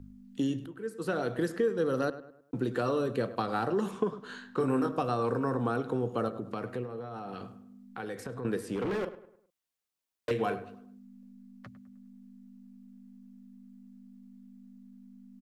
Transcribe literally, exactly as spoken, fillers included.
¿Y tú crees, o sea, crees que de verdad es complicado de que apagarlo con un apagador normal como para ocupar que lo haga Alexa con decirle? Da igual.